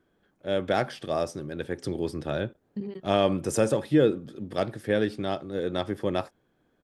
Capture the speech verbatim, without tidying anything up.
äh, Bergstraßen im Endeffekt zum großen Teil. Mhm. Ähm, das heißt auch hier brandgefährlich na, nach wie vor nachts